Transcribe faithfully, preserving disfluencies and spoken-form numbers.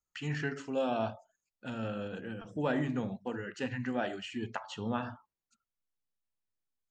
平时除了呃呃户外运动或者健身之外，有去打球吗？